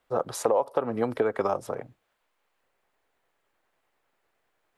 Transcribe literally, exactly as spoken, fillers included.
لا بس لو اكتر من يوم كده كده هزهق يعني.